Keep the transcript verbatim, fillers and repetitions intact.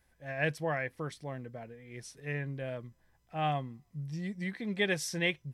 That's where I first learned about it, Ace. And um, um, you, you can get a snake